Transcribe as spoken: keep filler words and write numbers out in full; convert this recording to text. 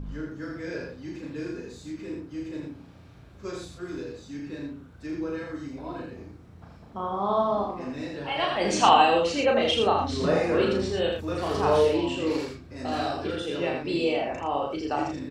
You're, you're good. You can do this. You can, you can push through this. You can do whatever you want to do. 哦，哎，那很巧哎，我是一个美术老师，我一直是从小学艺术，呃，艺术学院毕业，然后一直到。